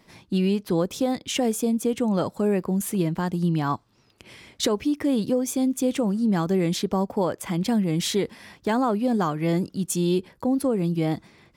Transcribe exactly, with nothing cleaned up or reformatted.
已于昨天率先接种了辉瑞公司研发的疫苗。首批可以优先接种疫苗的人士包括残障人士、养老院老人以及工作人员。